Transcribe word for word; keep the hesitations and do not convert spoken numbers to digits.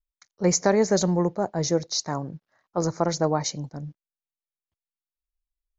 La història es desenvolupa a Georgetown, als afores de Washington.